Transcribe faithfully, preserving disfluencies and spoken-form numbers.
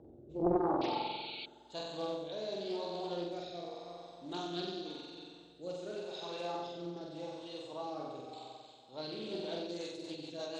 تكبر عيني وطول البحر ما مني وثر البحر يا محمد يبغي إفراجك غريب عليك إنت